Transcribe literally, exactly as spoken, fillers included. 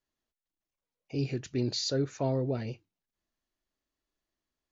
He had been so far away.